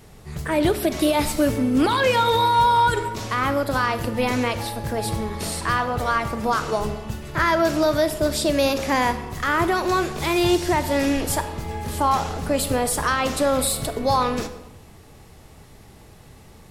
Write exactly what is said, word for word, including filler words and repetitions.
I love a D S with Mario on! I would like a B M X for Christmas. I would like a black one. I would love a slushie maker. I don't want any presents for Christmas. I just want